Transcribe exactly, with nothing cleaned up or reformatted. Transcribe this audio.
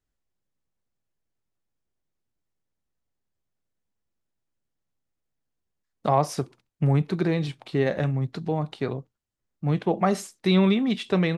Nossa, muito grande, porque é, é muito bom aquilo. Muito bom. Mas tem um limite também.